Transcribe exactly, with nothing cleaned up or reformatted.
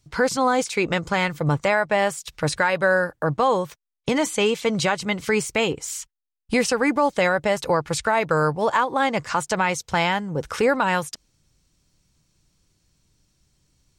Personalized treatment plan from a therapist, prescriber, or both in a safe and judgment-free space. Your Cerebral therapist or prescriber will outline a customized plan with clear milestones.